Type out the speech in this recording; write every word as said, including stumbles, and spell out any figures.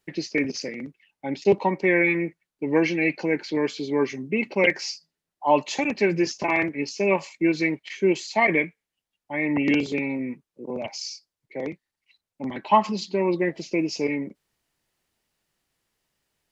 to stay the same. I'm still comparing the version A clicks versus version B clicks. Alternative this time, instead of using two-sided, I am using less, okay? And my confidence interval is going to stay the same.